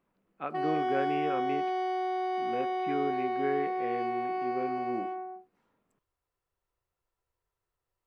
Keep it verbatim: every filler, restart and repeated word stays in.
Abdul Ghani Hamid, Matthew Ngui, and Ivan Woo.